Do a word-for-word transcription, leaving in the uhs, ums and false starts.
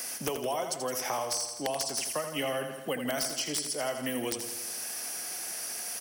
The Wadsworth House lost its front yard when Massachusetts Avenue was